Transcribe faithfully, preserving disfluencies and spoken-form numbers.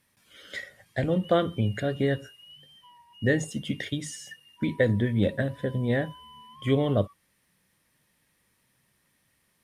Elle entame une carrière d'institutrice, puis elle devient infirmière durant la